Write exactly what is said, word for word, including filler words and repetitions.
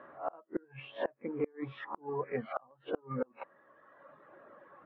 upper secondary school is also located